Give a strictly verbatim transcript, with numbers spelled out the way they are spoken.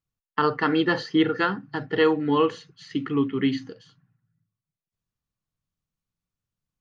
El camí de sirga atreu molts cicloturistes.